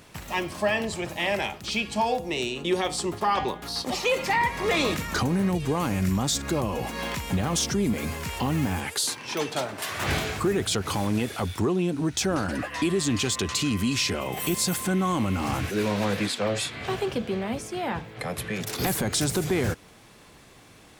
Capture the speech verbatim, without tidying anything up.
I'm friends with Anna. She told me you have some problems. She attacked me! Conan O'Brien Must Go. Now streaming on Max. Showtime. Critics are calling it a brilliant return. It isn't just a T V show, it's a phenomenon. Really want one of these stars? I think it'd be nice, yeah. Godspeed. F X's The Bear.